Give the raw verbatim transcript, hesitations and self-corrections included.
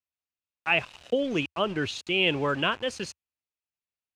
I wholly understand where not necessarily